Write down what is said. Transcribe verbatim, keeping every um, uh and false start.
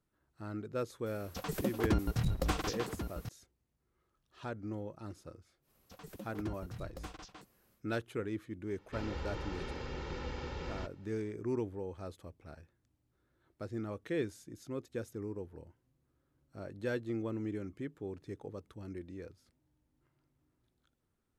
And that's where even the experts had no answers, had no advice. Naturally, if you do a crime of that nature, uh, the rule of law has to apply. But in our case, it's not just the rule of law. Uh, judging one million people will take over two hundred years.